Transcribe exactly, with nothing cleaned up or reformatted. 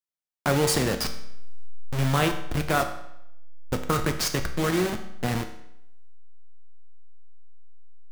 I will say this. You might pick up the perfect stick for you, and